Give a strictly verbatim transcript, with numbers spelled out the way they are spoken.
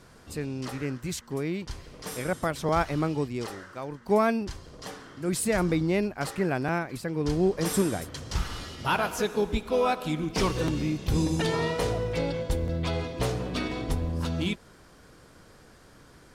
diren diskoei errepasoa emango diegu. Gaurkoan, noizean beinen azken lana izango dugu entzungai. Baratzeko pikoak hiru txorten ditu.